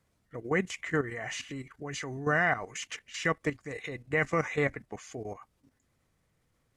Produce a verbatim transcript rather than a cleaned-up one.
Lowen's curiosity was aroused, something that had never happened before.